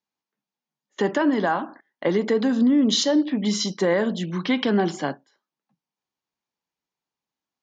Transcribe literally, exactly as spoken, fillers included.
Cette année-là, elle était devenue une chaîne publicitaire du bouquet Canalsat.